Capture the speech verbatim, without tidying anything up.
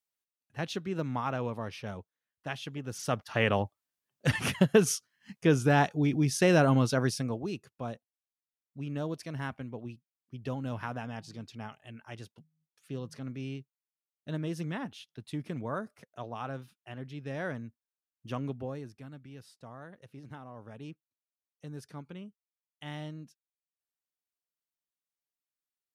That should be the motto of our show. That should be the subtitle, because because that we, we say that almost every single week, but we know what's going to happen, but we, we don't know how that match is going to turn out. And I just feel it's going to be an amazing match. The two can work, a lot of energy there, and Jungle Boy is going to be a star if he's not already in this company. And